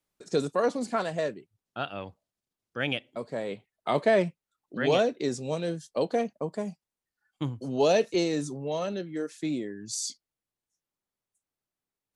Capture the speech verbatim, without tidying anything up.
because the first one's kind of heavy. Uh oh, bring it. Okay, okay. Bring what it. is one of? Okay, okay. What is one of your fears